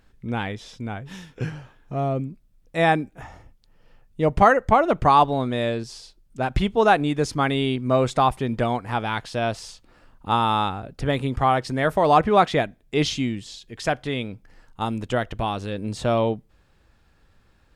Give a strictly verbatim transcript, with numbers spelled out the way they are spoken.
Nice, nice. Um, and you know, part part of the problem is that people that need this money most often don't have access uh, to banking products, and therefore a lot of people actually had issues accepting um, the direct deposit. And so